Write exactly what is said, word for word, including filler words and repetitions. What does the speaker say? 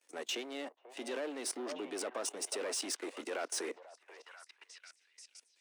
Значение Федеральной службы безопасности Российской Федерации.